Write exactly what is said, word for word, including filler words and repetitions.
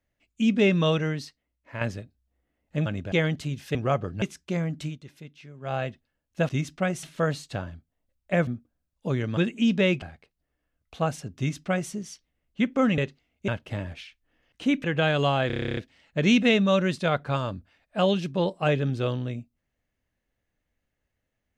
eBay Motors has it. And money back guaranteed fit rubber. It's guaranteed to fit your ride. The these prices first time ever or your money with eBay back. Plus at these prices, you're burning it, not cash. Keep it or die alive at ebay motors dot com. Eligible items only.